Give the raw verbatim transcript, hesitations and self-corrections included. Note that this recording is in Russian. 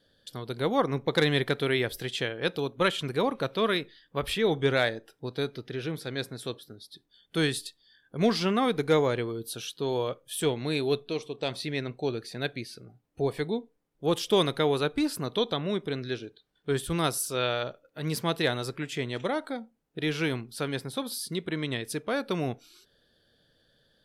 договор, ну, по крайней мере, который я встречаю, это вот брачный договор, который вообще убирает вот этот режим совместной собственности. То есть муж с женой договариваются, что все, мы вот то, что там в семейном кодексе написано, пофигу, вот что на кого записано, то тому и принадлежит. То есть у нас, несмотря на заключение брака, режим совместной собственности не применяется, и поэтому